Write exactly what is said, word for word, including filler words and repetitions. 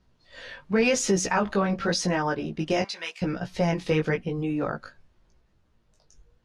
Reyes's outgoing personality began to make him a fan favorite in New York.